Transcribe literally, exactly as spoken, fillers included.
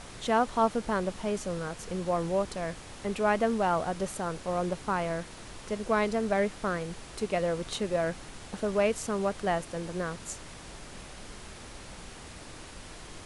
Shave half a pound of hazelnuts in warm water, and dry them well at the sun or on the fire. Then grind them very fine, together with sugar, of a weight somewhat less than the nuts.